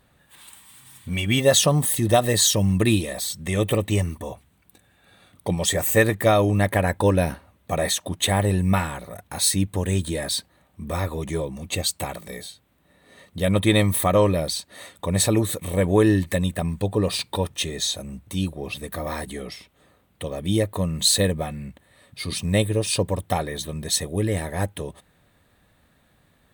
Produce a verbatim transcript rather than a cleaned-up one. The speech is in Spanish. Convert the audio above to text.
Mi vida son ciudades sombrías de otro tiempo, como se acerca una caracola para escuchar el mar, así por ellas vago yo muchas tardes. Ya no tienen farolas con esa luz revuelta, ni tampoco los coches antiguos de caballos. Todavía conservan sus negros soportales donde se huele a gato